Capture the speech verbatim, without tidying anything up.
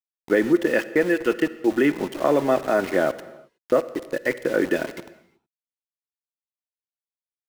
Wij moeten erkennen dat dit probleem ons allemaal aangaat. Dat is de echte uitdaging.